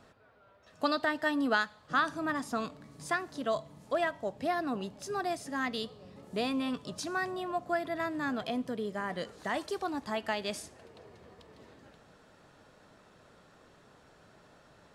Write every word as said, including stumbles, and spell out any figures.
この大会にはハーフマラソン、さんキロ、親子ペアのみっつのレースがあり、例年いちまんにんを超えるランナーのエントリーがある大規模な大会です。